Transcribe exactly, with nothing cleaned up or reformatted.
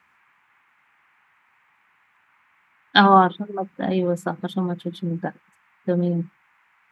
آه، عشان ما ت أيوه صح، عشان ما تشوفش من تحت، تمام.